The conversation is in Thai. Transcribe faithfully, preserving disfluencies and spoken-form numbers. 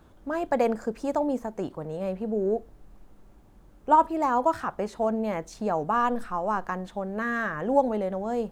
ไม่ประเด็นคือพี่ต้องมีสติกว่านี้ไงพี่บุ๊กรอบที่แล้วก็ขับไปชนเนี่ยเฉี่ยวบ้านเขาอ่ะกันชนหน้าล่วงไปเลยนะเว้ย